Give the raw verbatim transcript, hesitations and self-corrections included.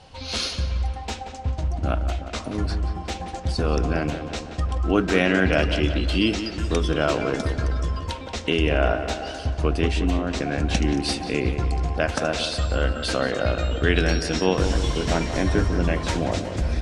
Uh, so then woodbanner.jpg, close it out with a uh, quotation mark, and then choose a backslash, uh, sorry, uh, greater than symbol, and then click on enter for the next one.